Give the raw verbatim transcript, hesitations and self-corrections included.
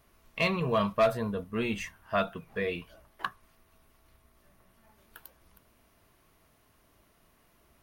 Anyone passing the bridge had to pay.